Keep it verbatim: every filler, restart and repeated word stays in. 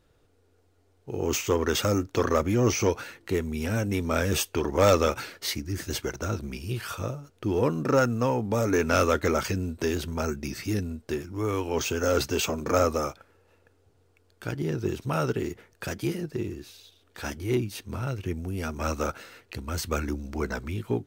Oh sobresalto rabioso, que mi ánima es turbada. Si dices verdad, mi hija, tu honra no vale nada, que la gente es maldiciente, luego serás deshonrada. Calledes, madre, calledes, calléis, madre muy amada, que más vale un buen amigo